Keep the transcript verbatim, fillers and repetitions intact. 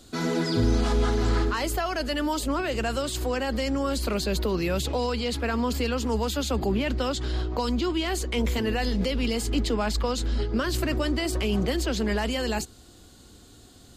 A esta hora tenemos nueve grados fuera de nuestros estudios. Hoy esperamos cielos nubosos o cubiertos, con lluvias en general débiles y chubascos más frecuentes e intensos en el área de las